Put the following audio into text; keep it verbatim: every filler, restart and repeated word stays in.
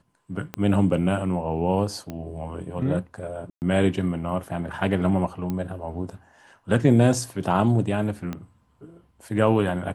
ب- منهم بناء وغواص، ويقول مم. لك آه، مارج من النار، يعني الحاجة اللي هم مخلوق منها موجودة. ولكن الناس في تعمد يعني في في جو يعني